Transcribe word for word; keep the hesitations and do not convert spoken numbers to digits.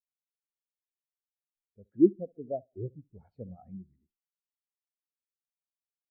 Das Gericht hat gesagt, erstens, du hast ja mal eingewilligt.